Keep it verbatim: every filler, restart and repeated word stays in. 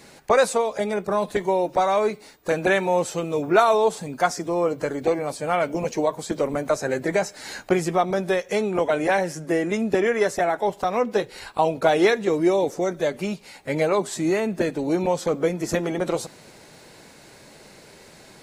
Por eso, en el pronóstico para hoy tendremos nublados en casi todo el territorio nacional, algunos chubascos y tormentas eléctricas, principalmente en localidades del interior y hacia la costa norte. Aunque ayer llovió fuerte aquí en el occidente, tuvimos veintiséis milímetros.